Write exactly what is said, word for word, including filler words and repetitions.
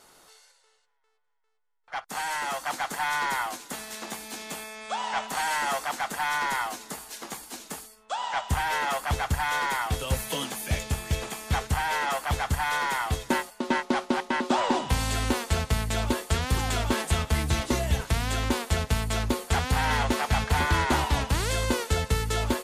กับข้าวกับกับข้าวกับข้าวกับกับข้าวกับข้าวกับกับข้าว The Fun Factory กับข้าวกับกับข้าวกับข้าว